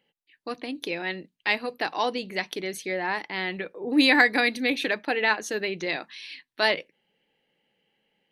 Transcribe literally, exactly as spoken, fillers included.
Well, thank you. And I hope that all the executives hear that, and we are going to make sure to put it out so they do. But